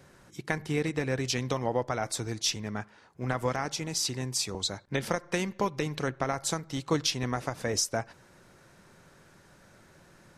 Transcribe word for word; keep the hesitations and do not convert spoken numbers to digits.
I cantieri dell'erigendo nuovo Palazzo del Cinema, una voragine silenziosa. Nel frattempo, dentro il palazzo antico il cinema fa festa.